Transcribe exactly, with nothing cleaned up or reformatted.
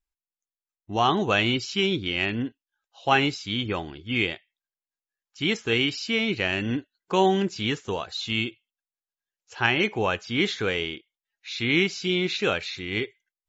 王闻先言，欢喜踊跃，即随先人供给所需，采果汲水，实心摄食，